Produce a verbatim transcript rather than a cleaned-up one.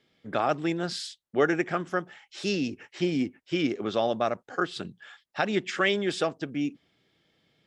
Godliness, where did it come from? He, he, he. It was all about a person. How do you train yourself to be